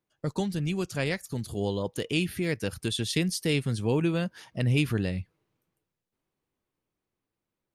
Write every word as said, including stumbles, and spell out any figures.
Er komt een nieuwe trajectcontrole op de E veertig tussen Sint Stevens-Woluwe en Heverlee.